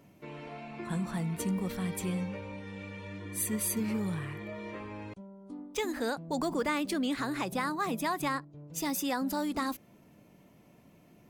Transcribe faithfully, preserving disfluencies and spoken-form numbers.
缓缓经过发间，丝丝入耳。郑和，我国古代著名航海家、外交家，下西洋遭遇大